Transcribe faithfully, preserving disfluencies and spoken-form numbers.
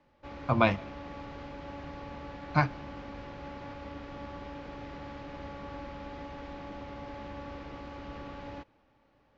ทำไมฮะ